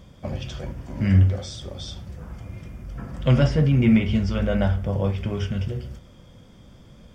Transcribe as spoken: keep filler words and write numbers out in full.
Nicht trinken, hm. gastlos. Und was verdienen die Mädchen so in der Nacht bei euch durchschnittlich?